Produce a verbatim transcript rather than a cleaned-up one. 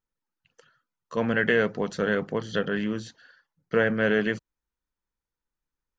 Community airports are airports that are used primarily for